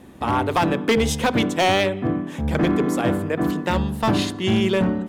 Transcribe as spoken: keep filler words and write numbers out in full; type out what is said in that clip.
Badewanne bin ich Kapitän, kann mit dem Seifenäpfchendampfer spielen.